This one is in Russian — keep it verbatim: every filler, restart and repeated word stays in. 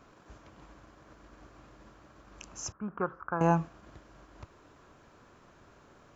спикерская